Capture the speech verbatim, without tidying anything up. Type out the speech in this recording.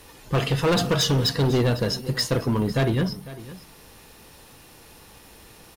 Pel que fa a les persones candidates extracomunitàries,